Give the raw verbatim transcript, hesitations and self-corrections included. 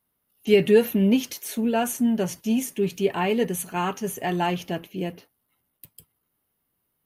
Wir dürfen nicht zulassen, dass dies durch die Eile des Rates erleichtert wird.